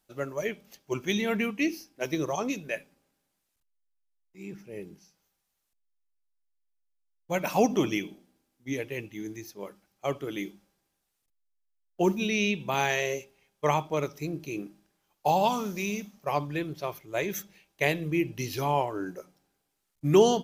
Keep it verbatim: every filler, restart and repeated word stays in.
husband, wife, fulfill your duties. Nothing wrong in that. See, friends. But how to live? Be attentive in this word. How to live? Only by proper thinking, all the problems of life can be dissolved. No